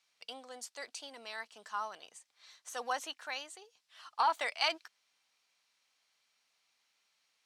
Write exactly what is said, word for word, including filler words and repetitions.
England's thirteen American colonies. So was he crazy? Author Ed